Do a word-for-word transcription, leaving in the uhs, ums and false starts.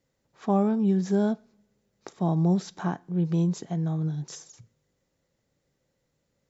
forum users for most part remains anonymous